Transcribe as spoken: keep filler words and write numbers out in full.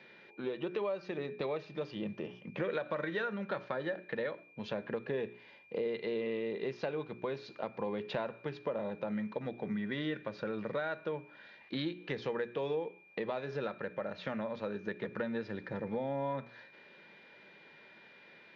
Yo te voy a decir, te voy a decir lo siguiente. Creo la parrillada nunca falla, creo. O sea, creo que eh, eh, es algo que puedes aprovechar, pues, para también como convivir, pasar el rato y que sobre todo eh, va desde la preparación, ¿no? O sea, desde que prendes el carbón,